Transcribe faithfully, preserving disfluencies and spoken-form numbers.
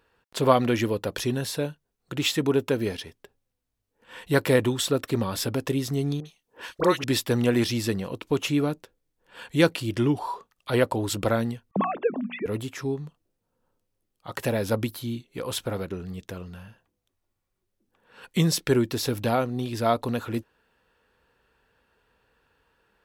co vám do života přinese, když si budete věřit. Jaké důsledky má sebetrýznění? Proč byste měli řízeně odpočívat? Jaký dluh a jakou zbraň máte vůči rodičům? A které zabití je ospravedlnitelné? Inspirujte se v dávných zákonech lidí.